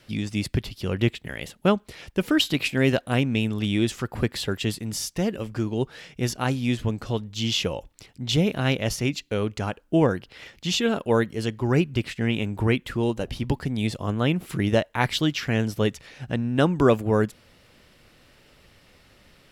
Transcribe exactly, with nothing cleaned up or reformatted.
use these particular dictionaries? Well, the first dictionary that I mainly use for quick searches instead of Google is I use one called Jisho, J I S H O dot org. Jisho dot org is a great dictionary and great tool that people can use online free that actually translates a number of words